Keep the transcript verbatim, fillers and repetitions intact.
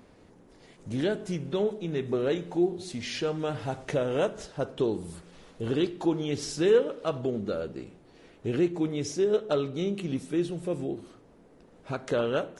Gratidão em hebraico se chama hakarat hatov, reconhecer a bondade, reconhecer alguém que lhe fez um favor. Hakarat